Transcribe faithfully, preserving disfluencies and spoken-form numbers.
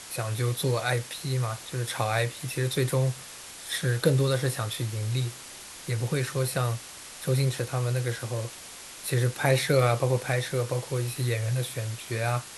讲究做 I P 嘛，就是炒 I P， 其实最终是更多的是想去盈利，也不会说像周星驰他们那个时候，其实拍摄啊，包括拍摄，包括一些演员的选角啊，